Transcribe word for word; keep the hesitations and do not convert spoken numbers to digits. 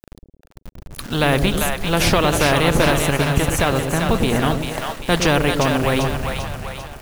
Levitz lasciò la serie per essere rimpiazzato a tempo pieno da Gerry Conway.